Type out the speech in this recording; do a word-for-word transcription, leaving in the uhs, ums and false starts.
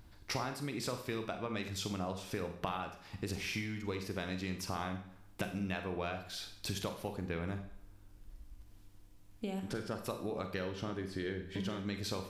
Trying to make yourself feel better by making someone else feel bad is a huge waste of energy and time that never works. To stop fucking doing it. Yeah. That's, that's what a girl's trying to do to you. She's mm-hmm. trying to make herself